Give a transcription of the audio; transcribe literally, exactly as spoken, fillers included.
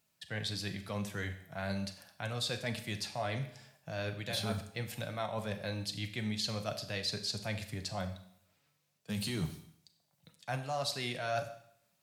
experiences that you've gone through, and and also thank you for your time. Uh, we don't sure. have infinite amount of it, and you've given me some of that today, so so thank you for your time. Thank you. And lastly, uh,